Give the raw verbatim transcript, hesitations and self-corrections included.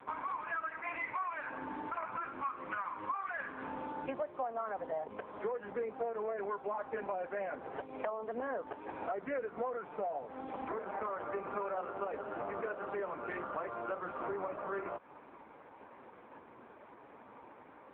See what's going on over there. George is being towed away and we're blocked in by a van. Tell him to move. I did. His motor's stalled. George's car is being towed out of sight. You guys are feeling, Chief. Mike, number three one three.